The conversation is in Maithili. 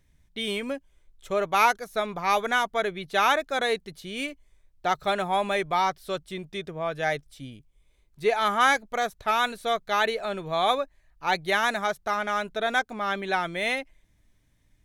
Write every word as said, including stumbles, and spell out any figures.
टीम छोड़बाक सम्भावना पर विचार करैत छी तखन हम एहि बातसँ चिन्तित भऽ जाइत छी जे अहाँक प्रस्थानसँ कार्य अनुभव आ ज्ञान हस्तान्तरणक मामिलामे।